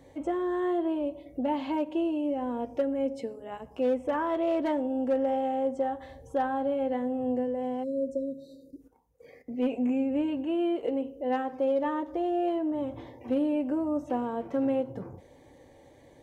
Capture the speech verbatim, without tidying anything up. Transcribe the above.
जा रे बहकी रात में चुरा के सारे रंग ले जा, सारे रंग ले जा। भीगी भीगी राते राते मैं भीगू साथ में तू।